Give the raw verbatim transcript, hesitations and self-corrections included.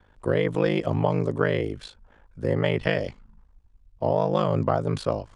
Gravely among the graves, they made hay, all alone by themselves.